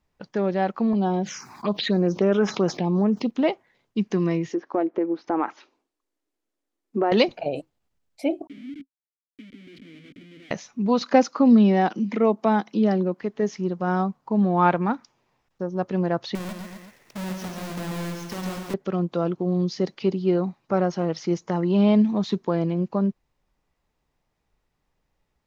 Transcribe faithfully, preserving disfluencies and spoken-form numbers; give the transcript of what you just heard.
Te voy a dar como unas opciones de respuesta múltiple y tú me dices cuál te gusta más. ¿Vale? Ok. Sí. ¿Buscas comida, ropa y algo que te sirva como arma? Esa es la primera opción. De pronto algún ser querido para saber si está bien o si pueden encontrar